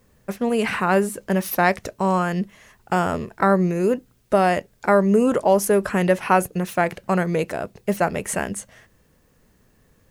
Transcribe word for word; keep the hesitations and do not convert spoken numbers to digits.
definitely has an effect on um, our mood, but our mood also kind of has an effect on our makeup, if that makes sense.